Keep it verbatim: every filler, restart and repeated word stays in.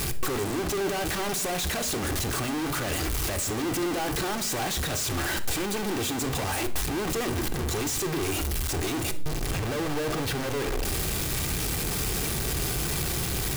Go to linkedin.com slash customer to claim your credit. That's linkedin.com slash customer. Terms and conditions apply. LinkedIn, the place to be. To be. Hello and welcome to another